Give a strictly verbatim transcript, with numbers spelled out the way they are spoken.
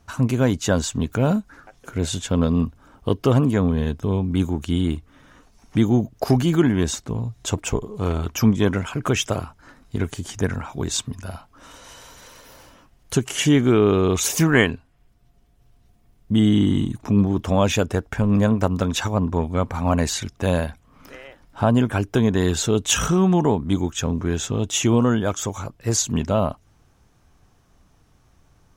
한계가 있지 않습니까? 그래서 저는 어떠한 경우에도 미국이 미국 국익을 위해서도 접촉 어, 중재를 할 것이다 이렇게 기대를 하고 있습니다. 특히 그 스틸웰 미 국무부 동아시아 태평양 담당 차관보가 방한했을 때 네. 한일 갈등에 대해서 처음으로 미국 정부에서 지원을 약속했습니다.